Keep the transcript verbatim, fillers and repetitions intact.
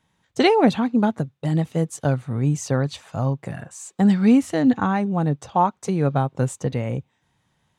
Today, we're talking about the benefits of research focus. And the reason I want to talk to you about this today